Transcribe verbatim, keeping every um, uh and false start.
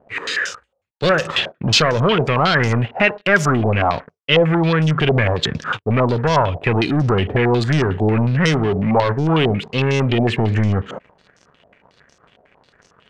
But the Charlotte Hornets on our end had everyone out. Everyone you could imagine. LaMelo Ball, Kelly Oubre, Terry Rozier, Gordon Hayward, Mark Williams, and Dennis Smith Junior